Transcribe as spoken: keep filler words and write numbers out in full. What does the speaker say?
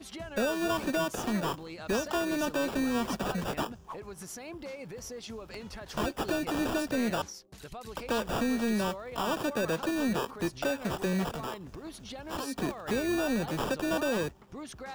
営業は秀吉さんが業界にまとい込みをした日だ。愛知県知事選挙にはと新人の合わせてろくにんが立候補していますが、短期じゅうにねんの実績などを